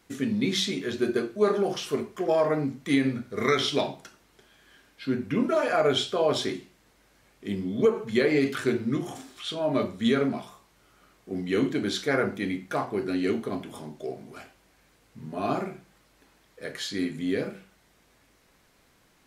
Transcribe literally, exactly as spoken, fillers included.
definisie is dit 'n oorlogsverklaring teen Rusland. So doen daai arrestasie en hoop jy het genoegsame weermag om jou te beskerm teen die kak wat na jou kant toe gaan kom, hoor. Maar ek sê weer,